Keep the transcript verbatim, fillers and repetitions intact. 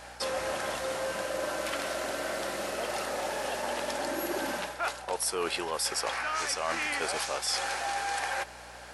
Also, he lost his arm, his arm because of us.